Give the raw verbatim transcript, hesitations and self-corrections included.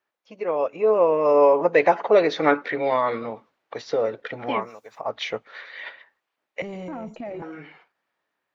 Ti dirò, io, vabbè, calcola che sono al primo anno, questo è il primo Sì. anno che faccio. E, Ah, ok.